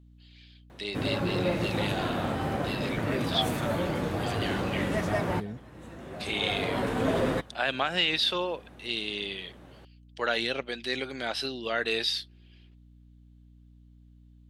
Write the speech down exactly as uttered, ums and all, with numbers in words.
de, de, de, de, de la de, de, de su familia. Que además de eso, eh, por ahí de repente lo que me hace dudar es